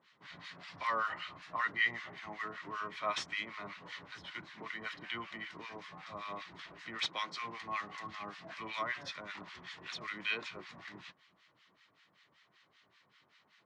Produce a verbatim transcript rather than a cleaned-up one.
our our game. You know, we're we're a fast team, and it's, it's what we have to do. Be uh, be responsible on our on our blue lines, and that's what we did.